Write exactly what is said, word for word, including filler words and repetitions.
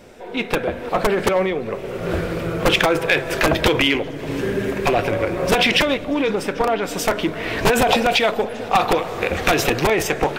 I tebe. A kaže, Firaun je umro. Hoće kazati, et, kad bi to bilo. Allah te ne gleda. Znači čovjek uredno se ponaša sa svakim. Ne znači, znači ako, ako pazite, dvoje se